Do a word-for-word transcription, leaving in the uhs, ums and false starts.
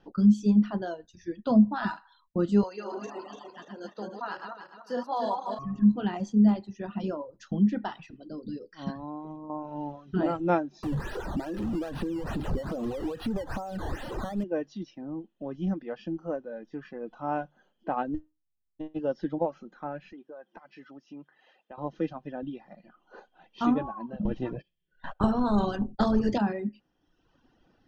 更新它的就是动画，我就又看了一下它的动画，最后就是后来现在就是还有重制版什么的我都有看。哦，那那是蛮那真的是铁粉。我我记得他他那个剧情，我印象比较深刻的就是他打那个最终 boss， 他是一个大蜘蛛精，然后非常非常厉害，然后是一个男的，哦、我记得。哦哦，有点